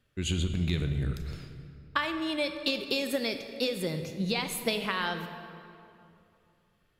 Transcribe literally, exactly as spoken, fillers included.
Orders have been given here. I mean, it, it is and it isn't. Yes, they have